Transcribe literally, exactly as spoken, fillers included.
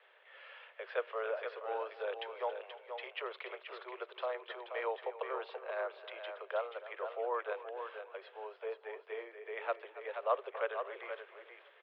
Except for, I suppose, uh, two young teachers came into school at the time, two Mayo footballers, um, T J Kilgallen and Peter Ford, and I suppose they, they, they, they have to get a lot of the credit, really.